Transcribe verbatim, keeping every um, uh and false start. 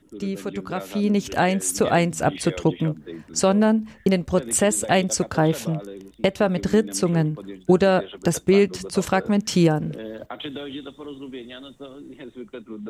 die Fotografie nicht eins zu eins abzudrucken, sondern in den Prozess einzugreifen, etwa mit Ritzungen oder das Bild zu fragmentieren.